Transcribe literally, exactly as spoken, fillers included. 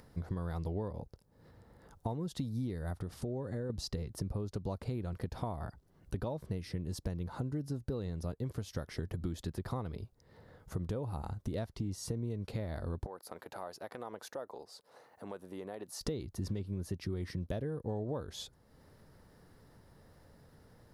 from around the world. Almost a year after four Arab states imposed a blockade on Qatar, the Gulf nation is spending hundreds of billions on infrastructure to boost its economy. From Doha, the F T's Simeon Kerr reports on Qatar's economic struggles and whether the United States is making the situation better or worse.